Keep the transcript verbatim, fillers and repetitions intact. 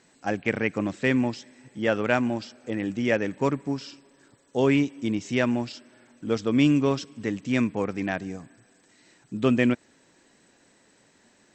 al que reconocemos y adoramos en el día del Corpus, hoy iniciamos los domingos del tiempo ordinario, donde